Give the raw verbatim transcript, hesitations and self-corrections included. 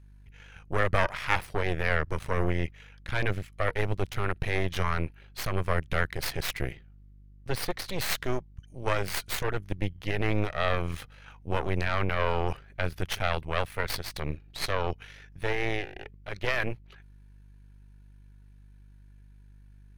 we're about halfway there before we kind of are able to turn a page on some of our darkest history. The sixties scoop was sort of the beginning of what we now know as the child welfare system. So they, again,